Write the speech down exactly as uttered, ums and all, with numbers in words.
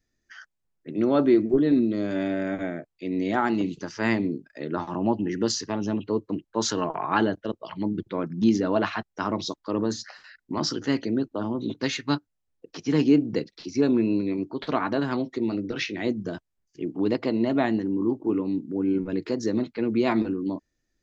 ان هو بيقول ان آه، ان يعني انت فاهم الاهرامات مش بس فعلا زي ما انت قلت مقتصره على الثلاث اهرامات بتوع الجيزه، ولا حتى هرم سقاره بس. مصر فيها كميه اهرامات مكتشفه كتيره جدا، كتيره من من كتر عددها ممكن ما نقدرش نعدها. وده كان نابع ان الملوك والأم- والملكات زمان كانوا بيعملوا